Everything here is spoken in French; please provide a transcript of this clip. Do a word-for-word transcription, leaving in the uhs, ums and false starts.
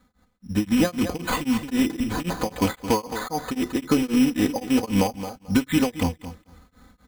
Des liens de proximité existent entre sport, santé, économie et environnement depuis longtemps.